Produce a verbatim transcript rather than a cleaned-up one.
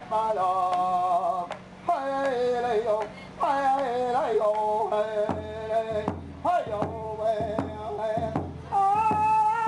巴拉，嘿嘞哟，嘿嘞哟，嘿嘞，嘿哟喂。